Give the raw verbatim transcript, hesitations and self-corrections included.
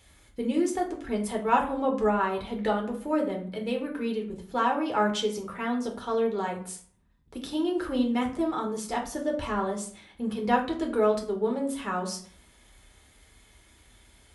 The news that the prince had brought home a bride had gone before them, and they were greeted with flowery arches and crowns of colored lights. The king and queen met them on the steps of the palace and conducted the girl to the woman's house,